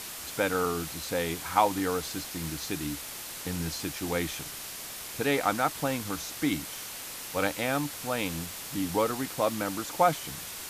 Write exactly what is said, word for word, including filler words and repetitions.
It's better to say how they are assisting the city in this situation. Today, I'm not playing her speech, but I am playing the Rotary Club members' questions.